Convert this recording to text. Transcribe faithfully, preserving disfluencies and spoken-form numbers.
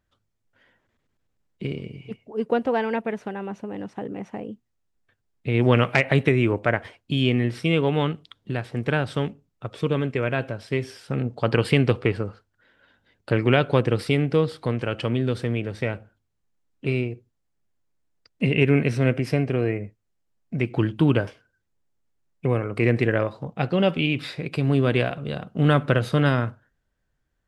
¿Y, Eh, cu- y cuánto gana una persona más o menos al mes ahí? eh, bueno, ahí, ahí te digo, para. Y en el cine Gomón las entradas son absurdamente baratas, es, son cuatrocientos pesos. Calculá cuatrocientos contra ocho mil, doce mil, o sea, eh, e- era un- es un epicentro de, de cultura. Y bueno, lo querían tirar abajo. Acá una, y, pf, es que es muy variable. ya. Una persona.